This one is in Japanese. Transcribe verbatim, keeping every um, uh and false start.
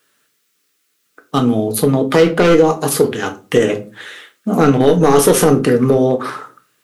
あの、その大会が阿蘇であって、あの、まあ、阿蘇山ってもう、